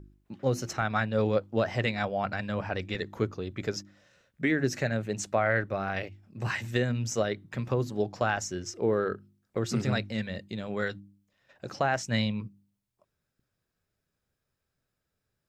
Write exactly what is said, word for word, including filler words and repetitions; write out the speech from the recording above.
most of the time I know what, what heading I want. I know how to get it quickly because Beard is kind of inspired by by Vim's like composable classes or or something mm-hmm. like Emmet, you know, where a class name